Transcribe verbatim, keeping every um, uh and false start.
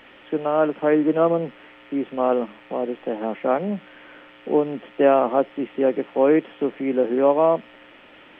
national teilgenommen, diesmal war das der Herr Schang, und der hat sich sehr gefreut, so viele Hörer